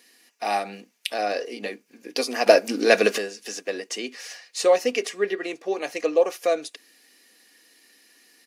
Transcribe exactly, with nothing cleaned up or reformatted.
um, uh, you know, it doesn't have that level of vis- visibility. So I think it's really, really important. I think a lot of firms